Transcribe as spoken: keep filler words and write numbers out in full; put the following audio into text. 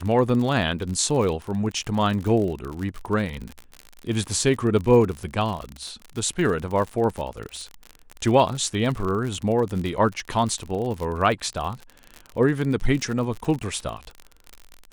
more than land and soil from which to mine gold or reap grain. It is the sacred abode of the gods, the spirit of our forefathers. To us, the emperor is more than the arch-constable of a Reichsstadt, or even the patron of a Kulturstadt.